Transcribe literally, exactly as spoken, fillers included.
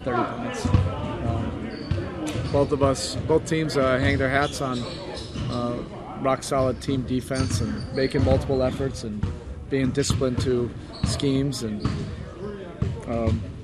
thirty points. Um, both of us, both teams uh, hang their hats on uh, rock solid team defense and making multiple efforts and being disciplined to schemes and um,